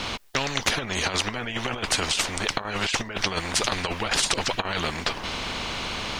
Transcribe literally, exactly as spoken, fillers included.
John Kenny has many relatives from the Irish Midlands and the west of Ireland.